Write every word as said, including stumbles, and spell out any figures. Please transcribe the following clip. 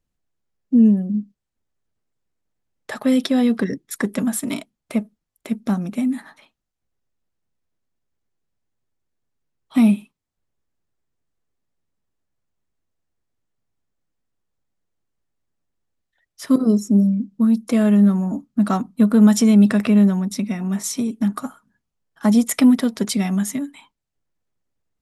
うん。たこ焼きはよく作ってますね。て、鉄板みたいなので。はい。そうですね。置いてあるのも、なんかよく街で見かけるのも違いますし、なんか味付けもちょっと違いますよね。